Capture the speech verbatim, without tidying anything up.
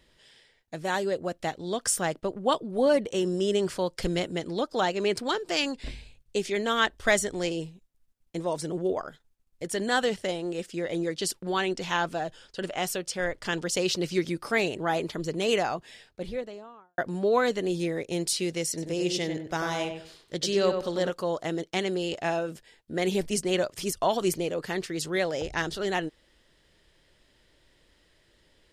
evaluate what that looks like. But what would a meaningful commitment look like? I mean, it's one thing if you're not presently involved in a war. It's another thing if you're and you're just wanting to have a sort of esoteric conversation if you're Ukraine, right, in terms of NATO. But here they are, more than a year into this invasion, invasion by a geopolitical em- enemy of many of these NATO, these all these NATO countries, really. Um, certainly not.